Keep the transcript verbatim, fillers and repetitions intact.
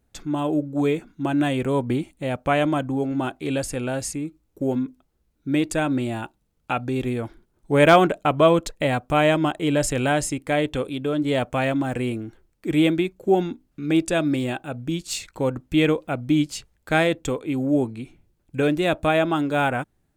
ma ugwe ma Nairobi e apaya maduong' ma Haile Selassie kuom mita mia abiriyo. We round about e apaya ma Haile Selassie kaeto idonji e apaya ma Ring. Riembi kuom mita mia abich kod piero abich kaeto iwuogi. Donji e apaya ma Ngara